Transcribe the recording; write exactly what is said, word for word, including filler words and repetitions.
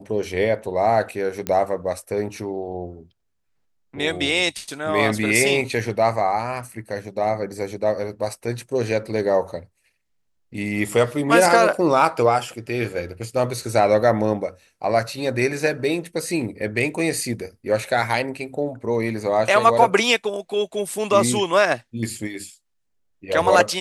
projeto lá que ajudava bastante o, Meio o ambiente, né? meio Umas coisas assim. ambiente, ajudava a África, ajudava, eles ajudavam, era bastante projeto legal, cara. E foi a primeira Mas, água cara, com lata, eu acho que teve, velho. Depois você dá uma pesquisada, Água Mamba. A latinha deles é bem, tipo assim, é bem conhecida. E eu acho que a Heineken comprou eles, eu acho, é e uma agora. cobrinha com, com, com fundo azul, Isso, não é? isso, isso. E Que é uma agora. latinha